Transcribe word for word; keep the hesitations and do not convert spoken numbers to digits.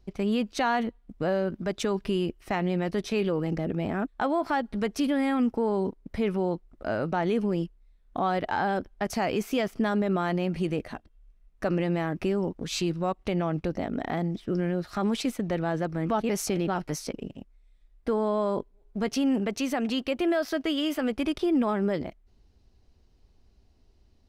थे। ये चार बच्चों की फैमिली में, तो छः लोग हैं घर में। यहाँ अब वो खात बच्ची जो है उनको फिर वो बालिग हुई और अच्छा इसी असना में माँ ने भी देखा कमरे में आके, वो she walked in on to them and उन्होंने खामोशी से दरवाज़ा बंद वापस चली वापस चली गई। तो बच्ची बच्ची समझी, कहती मैं उस वक्त यही समझती थी कि नॉर्मल है।